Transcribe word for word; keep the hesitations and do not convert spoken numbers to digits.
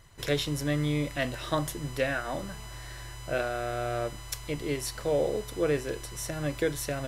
Applications menu and hunt down. Uh, it is called, what is it? Sound. Go to sound